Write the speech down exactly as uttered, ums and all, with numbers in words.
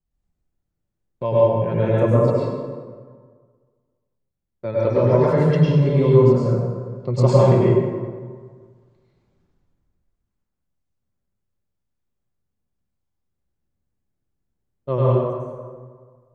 طبعا يعني طب ما ت- طب لو حاجة فرنش ممكن يوم مثلا تنصحني بإيه؟ اه.